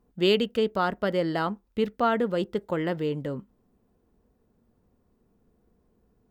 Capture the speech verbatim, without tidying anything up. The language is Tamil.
வேடிக்கை பார்ப்பதெல்லாம் பிற்பாடு வைத்துக் கொள்ள வேண்டும்.